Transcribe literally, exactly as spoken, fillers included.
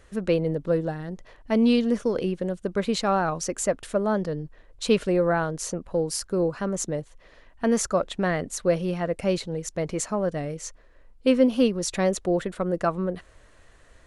never been in the Blue Land, and knew little even of the British Isles except for London, chiefly around St Paul's School, Hammersmith, and the Scotch manse where he had occasionally spent his holidays. Even he was transported from the government